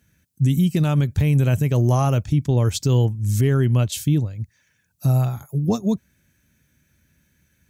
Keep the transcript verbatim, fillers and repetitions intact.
the economic pain that I think a lot of people are still very much feeling. Uh, what, what?